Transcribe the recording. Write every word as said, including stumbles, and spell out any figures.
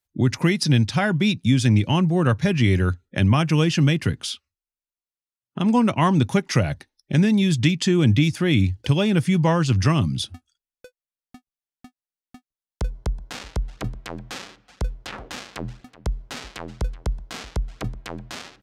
which creates an entire beat using the onboard arpeggiator and modulation matrix. I'm going to arm the quick track and then use D two and D three to lay in a few bars of drums.